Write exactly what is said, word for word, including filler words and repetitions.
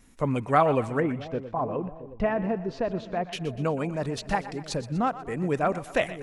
From the growl of rage that followed, Tad had the satisfaction of knowing that his tactics had not been without effect.